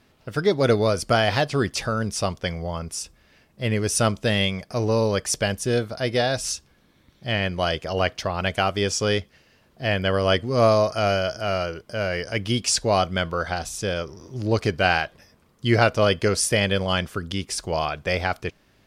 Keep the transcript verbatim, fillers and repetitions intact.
I forget what it was, but I had to return something once, and it was something a little expensive, I guess, and like electronic, obviously. And they were like, well, uh, uh, uh, a Geek Squad member has to look at that. You have to like go stand in line for Geek Squad. They have to